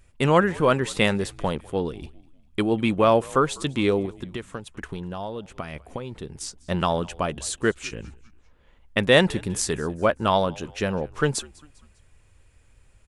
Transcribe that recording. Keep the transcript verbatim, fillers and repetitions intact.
In order to understand this point fully, it will be well first to deal with the difference between knowledge by acquaintance and knowledge by description, and then to consider what knowledge of general principles